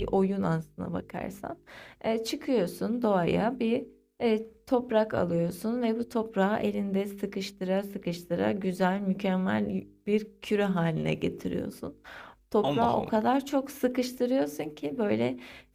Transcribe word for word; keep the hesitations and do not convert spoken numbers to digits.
bir oyun aslına bakarsan. E, çıkıyorsun doğaya, bir e, toprak alıyorsun ve bu toprağı elinde sıkıştıra sıkıştıra güzel, mükemmel bir küre haline getiriyorsun. Allah Toprağı o Allah. kadar çok sıkıştırıyorsun ki böyle